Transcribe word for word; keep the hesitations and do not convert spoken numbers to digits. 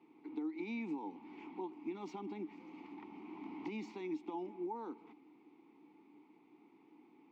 They're evil. Well, you know something? These things don't work.